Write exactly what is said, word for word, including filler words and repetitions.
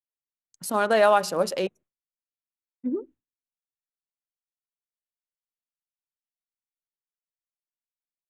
Sonra da yavaş yavaş eğit Hı hı.